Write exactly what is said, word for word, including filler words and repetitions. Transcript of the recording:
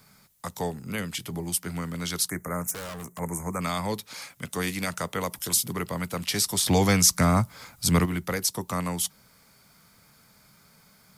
ako, neviem, či to bol úspech mojej manažerskej práce alebo zhoda náhod, ako jediná kapela, pokiaľ si dobre pamätám, československá, sme robili pred Skokanou